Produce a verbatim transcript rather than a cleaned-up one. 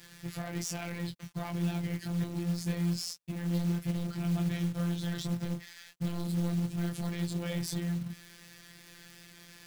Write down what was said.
Friday, Saturdays, probably not gonna come to Wednesdays. Interview with people kind of Monday, Thursday or something. No one's more than three or four days away, so you're